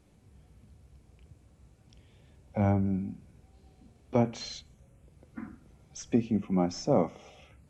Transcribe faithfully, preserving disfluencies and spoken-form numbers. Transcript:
Um, but speaking for myself,